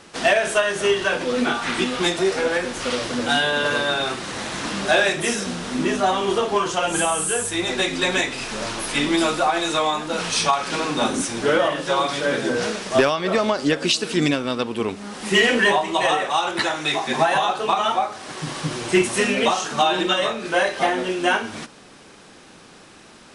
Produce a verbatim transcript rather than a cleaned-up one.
Evet sayın seyirciler, bitti mi? Bitmedi, evet. Ee, evet, biz biz aramızda konuşalım birazcık. Seni Beklemek. Filmin adı aynı zamanda şarkının da adı. Devam ediyor. Devam ediyor ama yakıştı filmin adına da bu durum. Film replikleri. Vallahi harbiden bekledim. Hayatımdan bak, bak. tiksinmiş bak, durumdayım ve kendimden